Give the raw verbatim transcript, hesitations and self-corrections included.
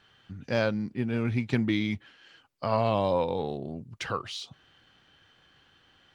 and you know he can be uh terse.